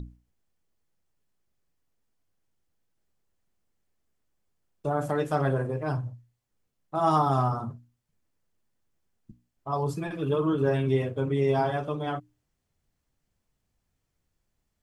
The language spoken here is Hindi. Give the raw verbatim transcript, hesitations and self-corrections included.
चार साढ़े चार हजार का क्या? हाँ हाँ हाँ, उसमें तो जरूर जाएंगे, कभी आया तो मैं आप